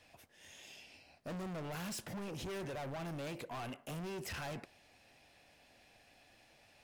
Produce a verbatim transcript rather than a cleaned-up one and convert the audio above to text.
And then the last point here that I want to make on any type